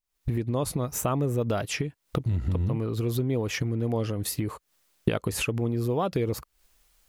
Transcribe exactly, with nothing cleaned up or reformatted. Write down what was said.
відносно саме задачі. Тобто, mm-hmm. тобто ми зрозуміло, що ми не можемо всіх якось шаблонізувати і розказати,